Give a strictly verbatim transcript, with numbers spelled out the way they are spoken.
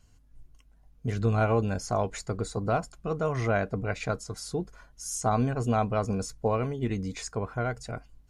Международное сообщество государств продолжает обращаться в Суд с самыми разнообразными спорами юридического характера.